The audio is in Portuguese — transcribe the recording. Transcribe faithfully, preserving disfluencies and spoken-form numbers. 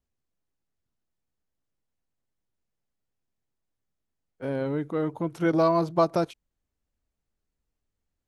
É, eu enco- eu encontrei lá umas batatinhas.